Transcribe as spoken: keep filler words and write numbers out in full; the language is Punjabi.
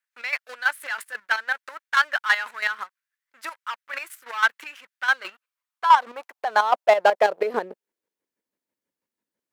ਮੈਂ ਉਨ੍ਹਾਂ ਸਿਆਸਤਦਾਨਾਂ ਤੋਂ ਤੰਗ ਆਇਆ ਹੋਇਆ ਹਾਂ ਜੋ ਆਪਣੇ ਸੁਆਰਥੀ ਹਿੱਤਾਂ ਲਈ ਧਾਰਮਿਕ ਤਣਾਅ ਪੈਦਾ ਕਰਦੇ ਹਨ।